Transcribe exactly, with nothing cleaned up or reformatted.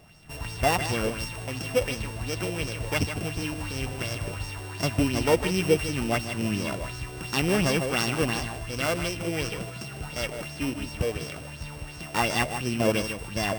backwards, and sitting, living in a questionably safe neighborhood of being a local musician in Western New York. I'm your host, Ryan Burnett, and I'm Nate Warner at Stevie's Photo. I actually noticed that